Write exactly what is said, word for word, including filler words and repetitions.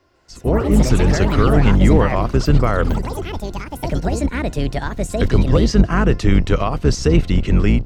or incidents occurring in your office environment. A complacent attitude to office safety, a complacent attitude to office safety can lead